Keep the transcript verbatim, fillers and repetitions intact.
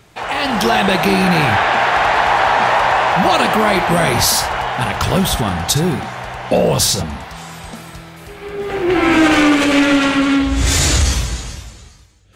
And Lamborghini. What a great race. And a close one too. Awesome.